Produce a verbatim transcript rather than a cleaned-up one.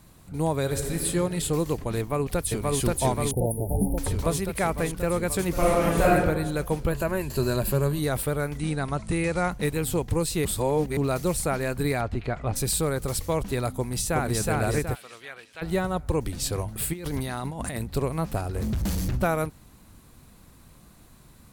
Nuove restrizioni solo dopo le valutazioni, valutazioni su Omicron. Basilicata, interrogazioni parlamentari per il completamento della ferrovia Ferrandina-Matera e del suo prosieguo sulla dorsale adriatica. L'assessore trasporti e la commissaria, commissaria della rete ferroviaria italiana probissero: firmiamo entro Natale. Taranto.